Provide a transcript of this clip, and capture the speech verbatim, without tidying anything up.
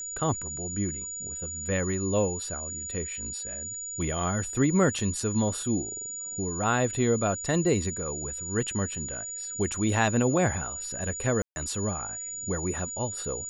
comparable beauty, with a very low salutation, said, "We are three merchants of Mosul, who arrived here about ten days ago with rich merchandise, which we have in a warehouse at a caravanserai, where we have also